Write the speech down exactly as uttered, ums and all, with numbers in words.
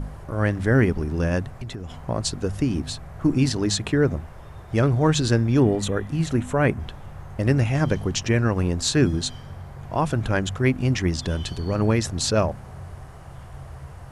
are invariably led into the haunts of the thieves, who easily secure them. Young horses and mules are easily frightened, and in the havoc which generally ensues, oftentimes great injury is done to the runaways themselves.